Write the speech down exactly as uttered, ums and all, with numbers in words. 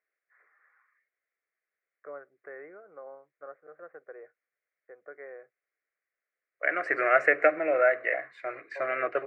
Como te digo, no, no, lo- no se lo aceptaría. Siento que, Bueno, si tú no lo aceptas, me lo das ya. Eso, eso no, no te